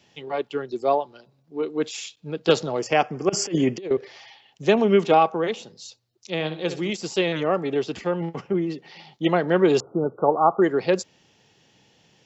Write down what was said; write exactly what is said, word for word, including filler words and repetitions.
right during development, which doesn't always happen, but let's say you do. Then we move to operations. And as we used to say in the Army, there's a term we, you might remember this, it's called operator head.